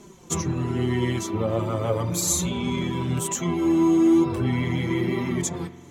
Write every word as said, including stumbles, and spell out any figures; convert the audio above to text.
Street lamp seems to beat